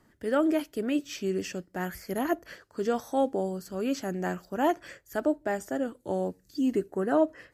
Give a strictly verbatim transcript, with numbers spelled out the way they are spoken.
بدانگه که می چیره شد برخیرد، کجا خواب و آسایش اندر خورد. سبک بر سر آبگیر گلاب،